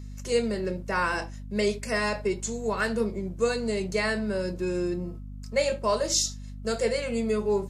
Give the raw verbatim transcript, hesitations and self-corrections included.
كامل متاع ميك اب et tout وعندهم une bonne gamme de nail polish. Donc هذا النيميرو